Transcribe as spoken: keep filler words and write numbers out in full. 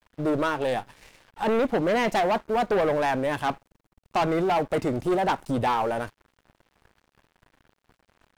ดีมากเลยอ่ะอันนี้ผมไม่แน่ใจว่าว่าตัวโรงแรมเนี้ยครับตอนนี้เราไปถึงที่ระดับกี่ดาวแล้วนะ